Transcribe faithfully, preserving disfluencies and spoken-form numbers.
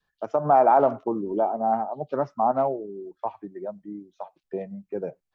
اسمع العالم كله، لا انا ممكن اسمع انا وصاحبي اللي جنبي وصاحبي التاني كده.